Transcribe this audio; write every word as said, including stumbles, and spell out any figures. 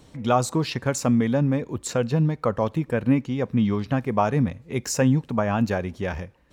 Glasgow शिखर सम्मेलन में उत्सर्जन में कटौती करने की अपनी योजना के बारे में एक संयुक्त बयान जारी किया है।